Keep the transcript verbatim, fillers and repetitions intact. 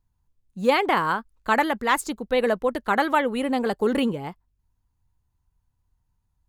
ஏன்டா கடல்ல பிளாஸ்டிக் குப்பைகள போட்டு கடல்வாழ் உயிரினங்கள கொல்றீங்க?